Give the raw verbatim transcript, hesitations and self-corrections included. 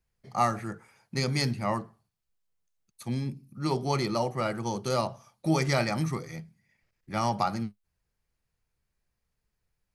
二是那个面条儿从热锅里捞出来之后都要过一下凉水，然后把那